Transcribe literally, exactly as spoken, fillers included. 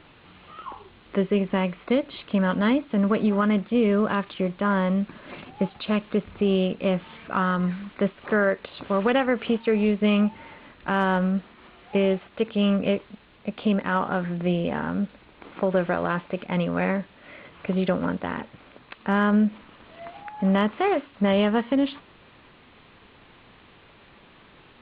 The zigzag stitch came out nice, and what you want to do after you're done is check to see if um, the skirt or whatever piece you're using um, is sticking. It, it came out of the um, fold over elastic anywhere, because you don't want that. Um, and that's it. Now you have a finished